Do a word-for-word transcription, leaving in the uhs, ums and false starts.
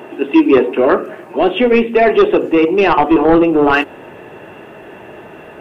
the C V S store. Once you reach there, just update me. I'll be holding the line.